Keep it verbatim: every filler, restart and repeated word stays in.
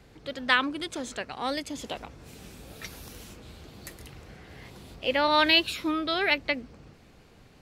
তো এটার দাম কিন্তু ছশো টাকা, অনলি ছশো টাকা। এটা অনেক সুন্দর একটা